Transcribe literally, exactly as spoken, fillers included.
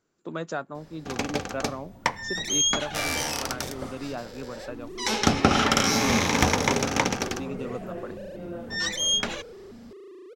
तो मैं चाहता हूँ कि जो भी मैं कर रहा हूँ सिर्फ एक तरफ बना के उधर ही आगे बढ़ता जाऊँ की जरूरत ना पड़े।